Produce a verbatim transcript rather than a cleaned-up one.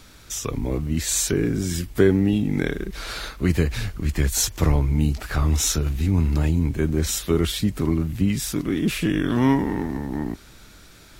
Să mă visezi pe mine. Uite, uite, îți promit că am să viu înainte de sfârșitul visului și...